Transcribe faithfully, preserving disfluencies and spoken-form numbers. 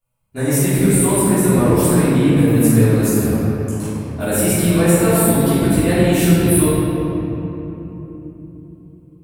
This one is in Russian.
нанесли в Херсонской, Запорожской и Донецкой областях. Российские войска в сутки потеряли еще пятьсот